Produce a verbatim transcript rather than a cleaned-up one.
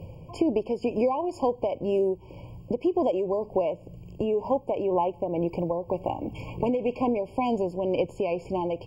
too, because you, you always hope that you, the people that you work with, you hope that you like them and you can work with them. When they become your friends is when it's the icing on the cake.